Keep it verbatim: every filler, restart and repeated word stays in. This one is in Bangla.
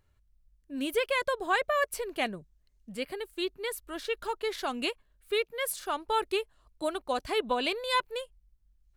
নিজেকে এত ভয় পাওয়াচ্ছেন কেন যেখানে ফিটনেস প্রশিক্ষকের সঙ্গে ফিটনেস সম্পর্কে কোনও কথাই বলেননি আপনি?